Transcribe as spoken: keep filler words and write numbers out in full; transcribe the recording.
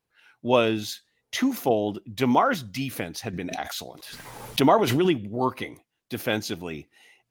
was twofold. DeMar's defense had been excellent. DeMar was really working defensively.